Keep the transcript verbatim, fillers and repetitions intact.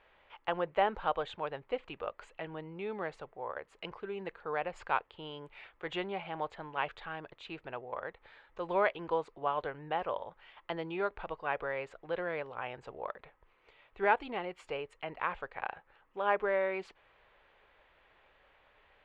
and would then publish more than fifty books and win numerous awards, including the Coretta Scott King Virginia Hamilton Lifetime Achievement Award, the Laura Ingalls Wilder Medal, and the New York Public Library's Literary Lions Award. Throughout the United States and Africa, libraries